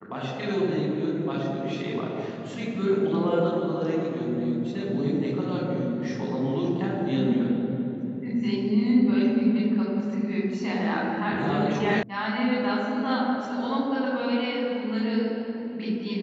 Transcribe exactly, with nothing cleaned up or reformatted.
Başka bir odaya gidiyorum, başka bir şey var. Sürekli böyle odalardan odalara gidiyorum evin içinde. Bu ev ne kadar büyükmüş falan olurken uyanıyorum. Zihninin böyle büyük bir kapısı gibi bir şey herhâlde. Her Ya, türlü çok yer Yani, evet, aslında, işte, o noktada, böyle, bunları bildiğin